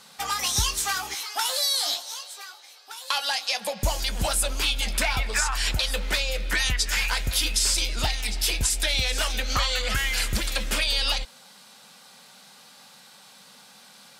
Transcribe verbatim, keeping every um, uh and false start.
All I ever wanted was a million dollars in the bad bitch. I kick shit like a kickstand. I'm the man with the plan like.